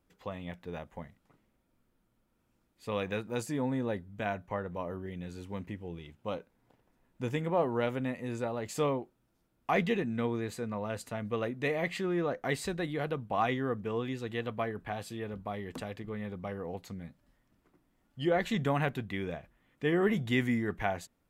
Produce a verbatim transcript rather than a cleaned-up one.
playing up to that point. So like that, that's the only like bad part about arenas is when people leave. But the thing about Revenant is that like, so I didn't know this in the last time, but like they actually like, I said that you had to buy your abilities, like you had to buy your passive, you had to buy your tactical, and you had to buy your ultimate. You actually don't have to do that. They already give you your pass.